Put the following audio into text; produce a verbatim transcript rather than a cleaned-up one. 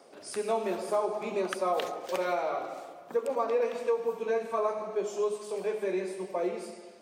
se não mensal, bimensal, para, de alguma maneira, a gente ter a oportunidade de falar com pessoas que são referências no país,